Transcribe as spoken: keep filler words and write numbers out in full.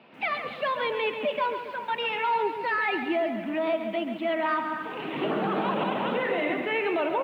Stop shoving me, pick on somebody your own size, you great big giraffe. Jimmy, take him, but